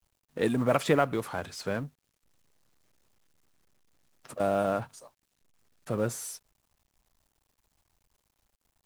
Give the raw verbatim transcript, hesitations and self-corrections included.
اللي ما بيعرفش يلعب بيقف حارس، فاهم؟ ف... صح. فبس.